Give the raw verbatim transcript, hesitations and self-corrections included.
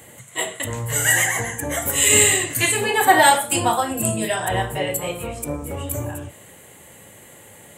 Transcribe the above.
Kasi may naka-love team ako, hindi nyo lang alam, pero ten years old yun siya.